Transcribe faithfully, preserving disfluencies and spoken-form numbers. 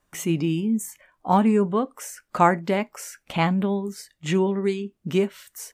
C Ds, audiobooks, card decks, candles, jewelry, gifts,